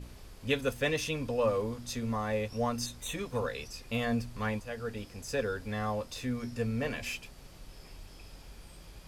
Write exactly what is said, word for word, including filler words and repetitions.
give the finishing blow to my once too great, and my integrity considered, now too diminished